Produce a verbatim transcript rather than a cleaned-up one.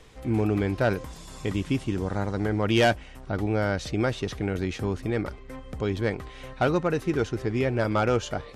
monumental. É difícil borrar da memoria algunhas imaxes que nos deixou o cinema. Pois ben, algo parecido sucedía na Marosa,